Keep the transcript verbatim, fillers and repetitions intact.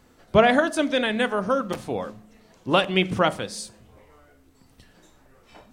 But I heard something I never heard before. Let me preface.